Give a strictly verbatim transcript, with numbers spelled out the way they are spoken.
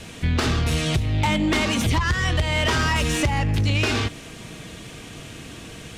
And maybe it's time that I accept it.